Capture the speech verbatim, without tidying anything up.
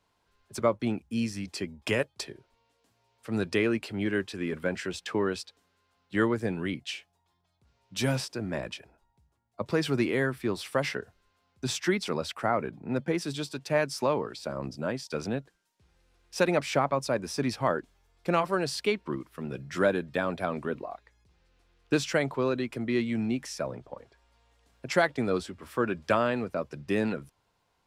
It's about being easy to get to. From the daily commuter to the adventurous tourist, you're within reach. Just imagine a place where the air feels fresher, the streets are less crowded, and the pace is just a tad slower. Sounds nice, doesn't it? Setting up shop outside the city's heart can offer an escape route from the dreaded downtown gridlock. This tranquility can be a unique selling point, attracting those who prefer to dine without the din of